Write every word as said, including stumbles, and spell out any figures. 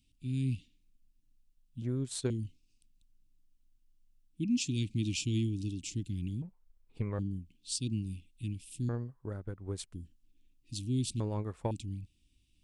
I You, sir. Wouldn't you like me to show you a little trick I know? He murmured suddenly in a firm, rapid whisper, his voice no longer faltering.